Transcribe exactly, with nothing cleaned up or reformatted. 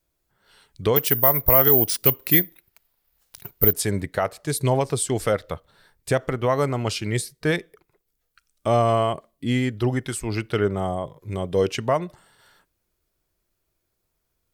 Deutsche Bahn правил отстъпки пред синдикатите с новата си оферта. Тя предлага на машинистите а, и другите служители на, на Deutsche Bahn